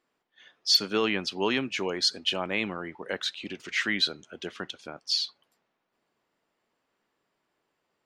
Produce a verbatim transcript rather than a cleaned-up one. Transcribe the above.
Civilians William Joyce and John Amory were executed for treason, a different offence.